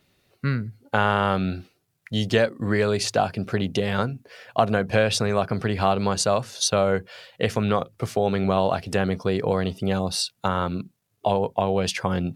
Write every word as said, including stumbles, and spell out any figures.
Mm. Um, you get really stuck and pretty down. I don't know, personally, like I'm pretty hard on myself. So if I'm not performing well academically or anything else, um, I'll, I'll always try and